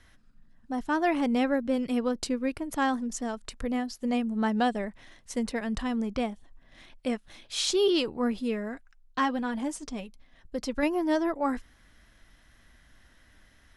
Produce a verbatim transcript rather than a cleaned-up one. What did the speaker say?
My father had never been able to reconcile himself to pronounce the name of my mother since her untimely death. If she were here, I would not hesitate, but to bring another orphan